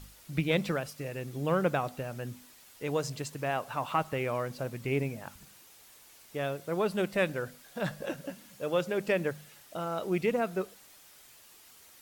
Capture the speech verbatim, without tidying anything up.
be interested and learn about them. And it wasn't just about how hot they are inside of a dating app. Yeah, there was no Tinder. There was no Tinder. Uh, we did have the